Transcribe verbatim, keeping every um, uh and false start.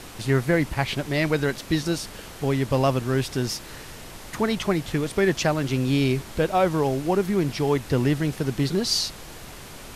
You're a very passionate man, whether it's business or your beloved Roosters. twenty twenty-two, it's been a challenging year, but overall, what have you enjoyed delivering for the business?